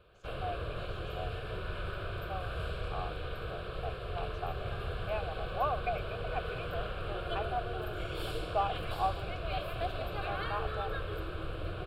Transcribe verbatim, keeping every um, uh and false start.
Gotten all the way to the end and not done